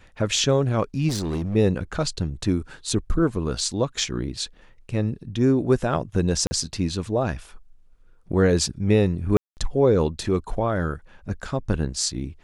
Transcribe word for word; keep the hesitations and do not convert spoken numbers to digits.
have shown how easily men accustomed to superfluous luxuries can do without the necessities of life, whereas men who have toiled to acquire a competency